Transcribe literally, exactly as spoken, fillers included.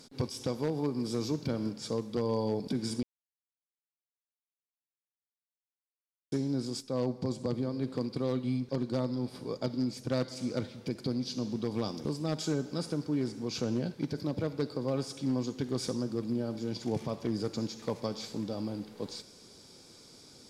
Podstawowym zarzutem co do tych zmian został pozbawiony kontroli organów administracji architektoniczno-budowlanej. To znaczy następuje zgłoszenie i tak naprawdę Kowalski może tego samego dnia wziąć łopatę i zacząć kopać fundament pod